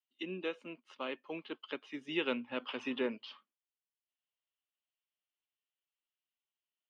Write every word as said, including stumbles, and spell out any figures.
Indessen zwei Punkte präzisieren, Herr Präsident.